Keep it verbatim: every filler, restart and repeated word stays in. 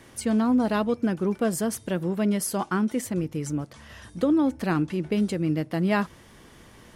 Национална работна група за справување со антисемитизмот. Доналд Трамп и Бенџамин Нетањаху